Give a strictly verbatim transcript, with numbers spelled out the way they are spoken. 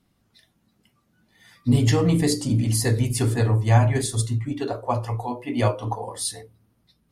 Nei giorni festivi il servizio ferroviario è sostituito da quattro coppie di autocorse.